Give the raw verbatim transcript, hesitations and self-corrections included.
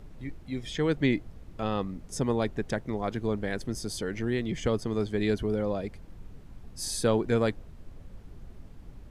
You, you've shared with me um, some of like the technological advancements to surgery, and you showed some of those videos where they're like, so they're like